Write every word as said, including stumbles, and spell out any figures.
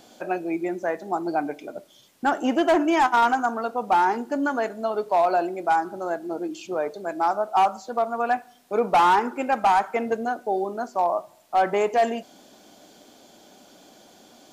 Ingredients ആയിട്ടും വന്ന് കണ്ടിട്ടുള്ളത്. ഇത് തന്നെയാണ് നമ്മളിപ്പോ ബാങ്കിൽ നിന്ന് വരുന്ന ഒരു കോൾ അല്ലെങ്കിൽ ബാങ്കിൽ നിന്ന് വരുന്ന ഒരു ഇഷ്യൂ ആയിട്ടും വരുന്നത്. ആദ്യം പറഞ്ഞ പോലെ ഒരു ബാങ്കിന്റെ ബാക്ക് എൻഡിൽ നിന്ന് പോകുന്ന ഡേറ്റ ലീക്ക്